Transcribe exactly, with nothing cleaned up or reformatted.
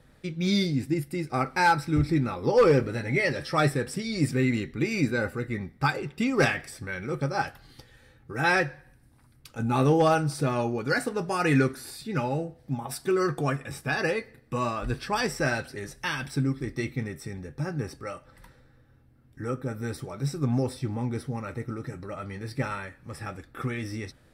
These, these, these are absolutely not loyal, but then again, the triceps tees, baby, please, they're freaking T-Rex, man, look at that, right? Another one, so the rest of the body looks, you know, muscular, quite aesthetic, but the triceps is absolutely taking its independence, bro. Look at this one, this is the most humongous one I take a look at, bro. I mean, this guy must have the craziest,